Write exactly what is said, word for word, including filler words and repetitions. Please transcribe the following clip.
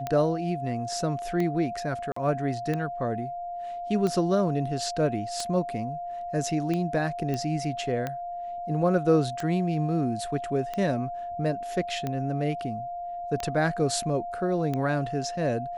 dull evening some three weeks after Audrey's dinner party. He was alone in his study, smoking, as he leaned back in his easy chair, in one of those dreamy moods which with him meant fiction in the making, the tobacco smoke curling round his head